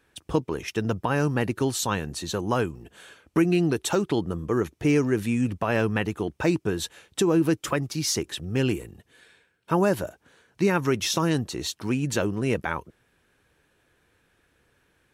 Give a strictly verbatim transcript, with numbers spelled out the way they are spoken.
published in the biomedical sciences alone, bringing the total number of peer-reviewed biomedical papers to over twenty-six million. However, the average scientist reads only about